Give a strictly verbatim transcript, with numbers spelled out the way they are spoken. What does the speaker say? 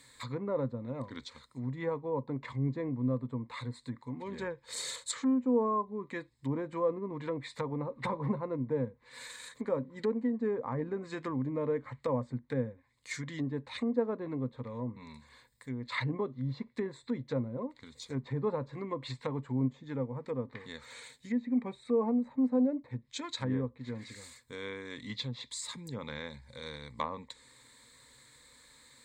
작은 나라잖아요. 그렇죠. 우리하고 어떤 경쟁 문화도 좀 다를 수도 있고, 뭐 예. 이제 술 좋아하고 이렇게 노래 좋아하는 건 우리랑 비슷하고는 하는데, 그러니까 이런 게 이제 아일랜드 제도를 우리나라에 갔다 왔을 때 귤이 이제 탕자가 되는 것처럼 음. 그 잘못 이식될 수도 있잖아요. 그렇죠. 제도 자체는 뭐 비슷하고 좋은 취지라고 하더라도 예. 이게 지금 벌써 한 삼, 사 년 됐죠. 자유학기 제한지가. 에, 이천십삼 년에 에, 마운트